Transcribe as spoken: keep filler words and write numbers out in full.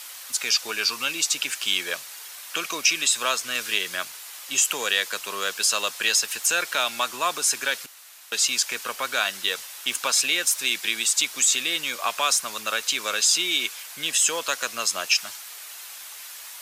в школе журналистики в Киеве. Только учились в разное время. История, которую описала пресс-офицерка, могла бы сыграть в российской пропаганде и впоследствии привести к усилению опасного нарратива России. Не все так однозначно.